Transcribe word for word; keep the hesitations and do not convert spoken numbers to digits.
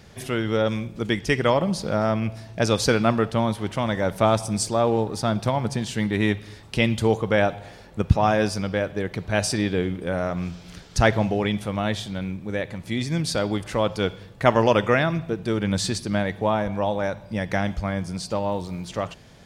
Through um, the big ticket items. Um, as I've said a number of times, we're trying to go fast and slow all at the same time. It's interesting to hear Ken talk about the players and about their capacity to um, take on board information and without confusing them. So we've tried to cover a lot of ground, but do it in a systematic way and roll out, you know, game plans and styles and structure.